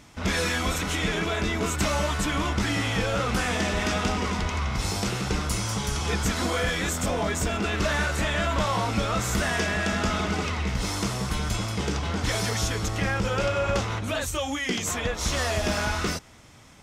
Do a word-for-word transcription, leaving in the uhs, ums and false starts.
Billy was a kid when he was told to be a man. They took away his toys and they left him on the stand. Get your shit together, let's know easy share.